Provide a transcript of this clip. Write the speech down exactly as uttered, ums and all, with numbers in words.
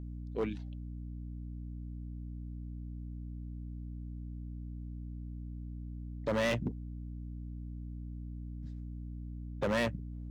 قولي. تمام تمام